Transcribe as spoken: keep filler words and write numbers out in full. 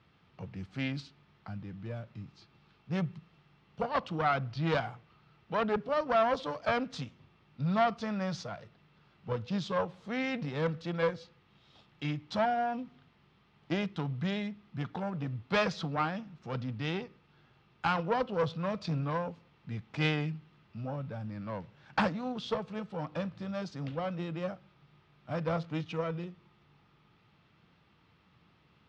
of the face, and they bear it. The pots were there, but the pots were also empty, nothing inside. But Jesus filled the emptiness. He turned it to be become the best wine for the day, and what was not enough became more than enough. Are you suffering from emptiness in one area, either spiritually